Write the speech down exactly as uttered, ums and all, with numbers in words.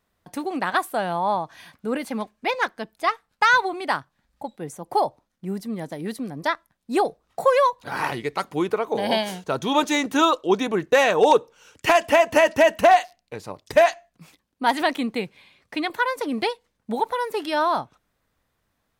두 곡 나갔어요. 노래 제목 맨 앞 글자 따봅니다. 코뿔소 코, 요즘 여자 요즘 남자 요, 코요. 아, 이게 딱 보이더라고. 네. 자, 두 번째 힌트. 옷 입을 때 옷 태 태 태 태 태 에서 태. 마지막 힌트. 그냥 파란색인데? 뭐가 파란색이야?